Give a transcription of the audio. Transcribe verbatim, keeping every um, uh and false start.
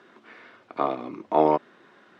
um, on